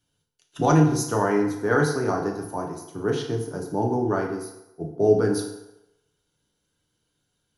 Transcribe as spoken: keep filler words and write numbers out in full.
Modern historians variously identify these Turushkas as Mongol raiders or Balban's